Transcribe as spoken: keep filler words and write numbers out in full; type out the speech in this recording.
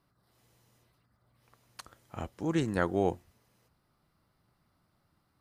아, 뿔이 있냐고?